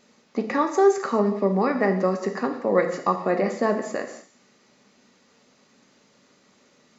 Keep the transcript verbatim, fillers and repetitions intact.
The council is calling for more vendors to come forward to offer their services.